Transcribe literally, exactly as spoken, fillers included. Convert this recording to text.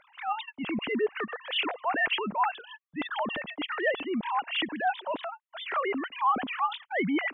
This content is created in partnership with our sponsor, Australian Retirement Trust A B N.